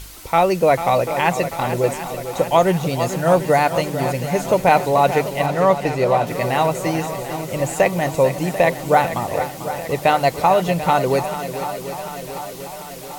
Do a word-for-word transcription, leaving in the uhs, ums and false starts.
polyglycolic acid conduits to autogenous nerve grafting using histopathologic and neurophysiologic analyses in a segmental defect rat model. They found that collagen conduits